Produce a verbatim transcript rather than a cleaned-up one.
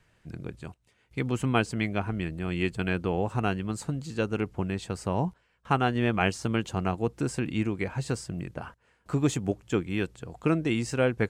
있는 거죠. 이게 무슨 말씀인가 하면요. 예전에도 하나님은 선지자들을 보내셔서 하나님의 말씀을 전하고 뜻을 이루게 하셨습니다. 그것이 목적이었죠. 그런데 이스라엘 백성